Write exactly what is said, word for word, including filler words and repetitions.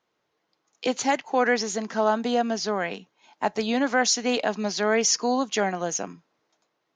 Its headquarters is in Columbia, Missouri, at the University of Missouri School of Journalism.